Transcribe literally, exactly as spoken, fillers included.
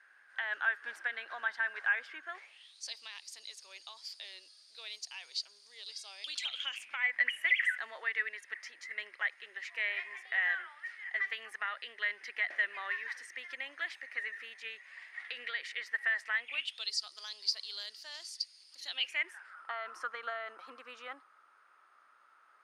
Um, I've been spending all my time with Irish people. So if my accent is going off and going into Irish, I'm really sorry. We taught class five and six, and what we're doing is we're teaching them like English games um, and things about England to get them more used to speaking English, because in Fiji, English is the first language, but it's not the language that you learn first, if that makes sense. Um, so they learn Hindi Fijian,